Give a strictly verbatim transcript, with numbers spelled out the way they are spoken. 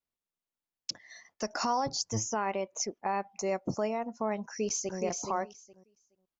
The college decided to up their plan for increasing their parking.